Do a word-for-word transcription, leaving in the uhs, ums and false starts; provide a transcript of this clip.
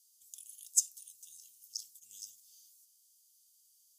etcétera. Entonces digo, pues yo con eso